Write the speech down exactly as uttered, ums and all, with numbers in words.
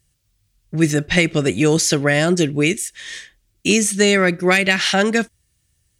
with the people that you're surrounded with? Is there a greater hunger